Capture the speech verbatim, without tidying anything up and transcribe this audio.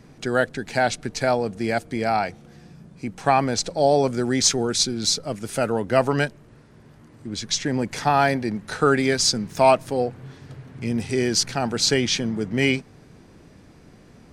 Director Kash Patel of the F B I. He promised all of the resources of the federal government. He was extremely kind and courteous and thoughtful in his conversation with me.